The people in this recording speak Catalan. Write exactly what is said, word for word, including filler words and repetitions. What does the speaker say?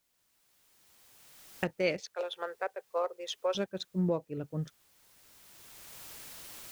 Atès que l'esmentat acord disposa que es convoqui la cons